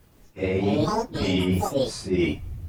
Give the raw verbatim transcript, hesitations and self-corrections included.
A, B, C.